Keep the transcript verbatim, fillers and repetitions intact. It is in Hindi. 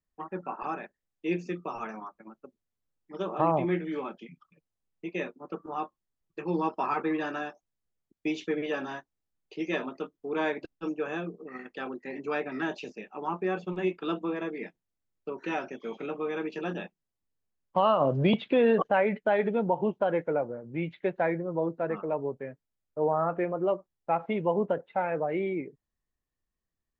वहाँ पे पहाड़ है, एक से एक पहाड़ है वहाँ पे, मतलब मतलब हाँ अल्टीमेट व्यू आती है। ठीक है, मतलब वहाँ देखो, वहाँ पहाड़ पे भी जाना है, बीच पे भी जाना है। ठीक है, मतलब पूरा एकदम जो है अ, क्या बोलते हैं, एंजॉय करना है अच्छे से। अब वहाँ पे यार सुना है कि क्लब वगैरह भी है, तो क्या कहते हो, क्लब वगैरह भी चला जाए? हाँ, बीच के साइड साइड में बहुत सारे क्लब है, बीच के साइड में बहुत सारे हाँ क्लब होते हैं। तो वहाँ पे मतलब काफी बहुत अच्छा है भाई।